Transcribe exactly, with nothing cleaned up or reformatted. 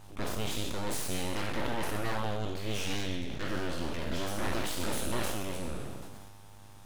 Движение.